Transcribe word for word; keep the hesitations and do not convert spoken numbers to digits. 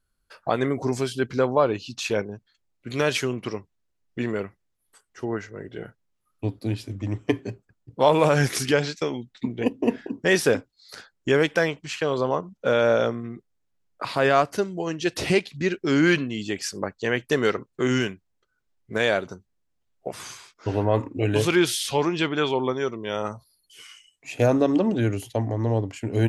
Annemin kuru fasulye pilavı var ya hiç yani. Bütün her şeyi unuturum. Bilmiyorum. Çok hoşuma gidiyor. Unuttun işte bilmiyorum. Vallahi evet, gerçekten unuttum direkt. Neyse. Yemekten gitmişken o zaman eee, hayatın boyunca tek bir öğün yiyeceksin. Bak yemek demiyorum. Öğün. Ne yerdin? Of. O zaman Bu böyle soruyu sorunca bile zorlanıyorum ya. şey anlamda mı diyoruz? Tam anlamadım. Şimdi